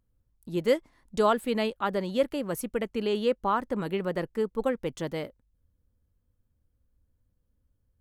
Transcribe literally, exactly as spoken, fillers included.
இது டால்பினை அதன் இயற்கை வசிப்பிடத்திலேயே பார்த்து மகிழ்வதற்கு புகழ்பெற்றது.